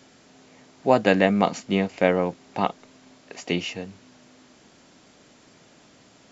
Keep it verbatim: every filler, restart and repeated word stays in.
what are the landmarks near Farrer Park Station